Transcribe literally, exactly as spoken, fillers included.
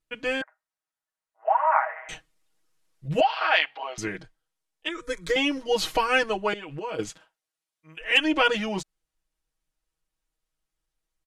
Why? Why, Blizzard? It, the game was fine the way it was. Anybody who was